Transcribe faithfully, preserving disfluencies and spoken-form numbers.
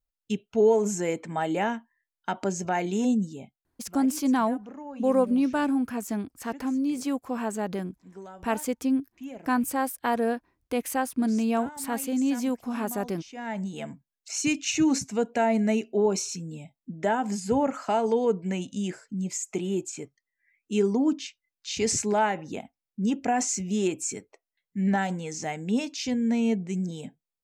и ползает, моля о позволении. Wisconsinआव बरफनि बारहुंखाजों साथामनि जिउ खहा जादों। फारसेथिं कानसास आरो टेक्सास मोननैयाव सासेनि जिउ खहा जादों। Все чувства тайной осени, да взор холодный их не встретит, и луч тщеславия не просветит на незамеченные дни.